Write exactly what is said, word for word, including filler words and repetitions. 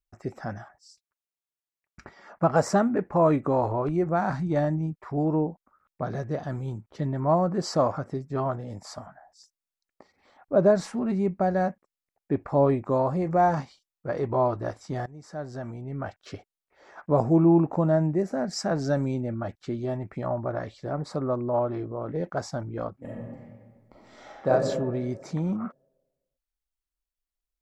تن است. و قسم به پایگاه های وحی یعنی طور و بلد امین که نماد ساحت جان انسان است. و در سوره بلد به پایگاه وحی و عبادت یعنی سرزمین مکه و حلول کننده در سرزمین مکه یعنی پیامبر اکرم صلی الله علیه و آله قسم یاد نمود. در سوره تین